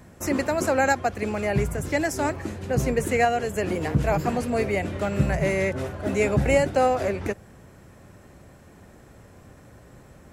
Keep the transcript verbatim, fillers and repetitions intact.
Los invitamos a hablar a patrimonialistas. ¿Quiénes son? Los investigadores del I N A. Trabajamos muy bien con, eh, con Diego Prieto, el que...